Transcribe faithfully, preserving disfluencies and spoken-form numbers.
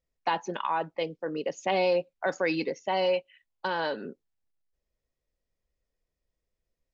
that's an odd thing for me to say or for you to say. Um,